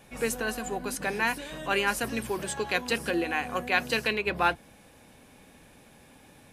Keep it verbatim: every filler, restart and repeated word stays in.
पे इस तरह से फोकस करना है और यहाँ से अपनी फ़ोटोज़ को कैप्चर कर लेना है। और कैप्चर करने के बाद